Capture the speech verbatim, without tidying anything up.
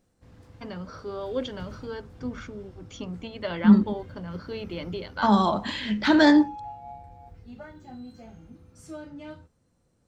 太能喝，我只能喝度数挺低的，然后可能喝一点点吧。哦，他们。이번 정류장은 수원역